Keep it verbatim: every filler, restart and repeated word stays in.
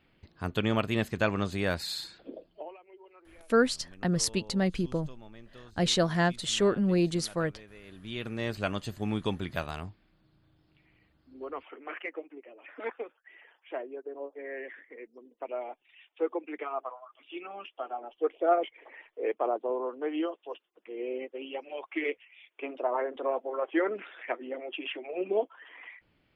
Antonio Martínez, ¿qué tal? Buenos días. First, I must speak to my people. I shall have to shorten wages for it. El viernes la noche fue muy complicada, ¿no? Bueno, fue más que complicada. O sea, yo tengo que... Eh, para fue complicada para los vecinos, para las fuerzas, eh, para todos los medios, pues porque veíamos que, que entraba dentro de la población, había muchísimo humo.